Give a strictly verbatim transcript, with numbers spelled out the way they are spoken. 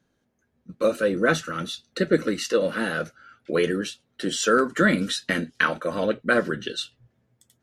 Buffet restaurants typically still have waiters to serve drinks and alcoholic beverages.